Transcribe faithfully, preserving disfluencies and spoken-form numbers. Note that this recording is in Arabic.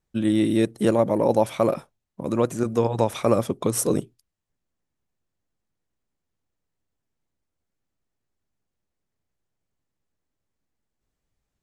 اللي يت- يلعب على أضعف حلقة. هو دلوقتي زد هو أضعف حلقة في القصة دي.